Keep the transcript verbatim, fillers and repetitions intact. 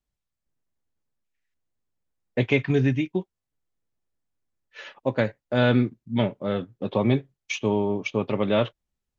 A que é que me dedico? Ok. Ahm, bom, ah, atualmente estou, estou a trabalhar.